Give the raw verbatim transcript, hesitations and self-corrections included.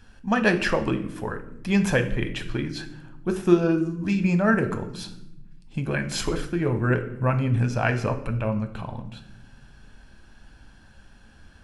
Might I trouble you for it? The inside page, please, with the leading articles. He glanced swiftly over it, running his eyes up and down the columns.